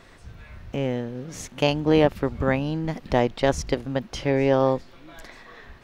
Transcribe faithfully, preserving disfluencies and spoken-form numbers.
is ganglia for brain, digestive material,